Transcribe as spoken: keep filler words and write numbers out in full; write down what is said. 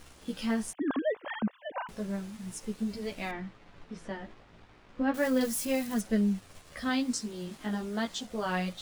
He cast the room, and speaking to the air, he said, "Whoever lives here has been kind to me, and I'm much obliged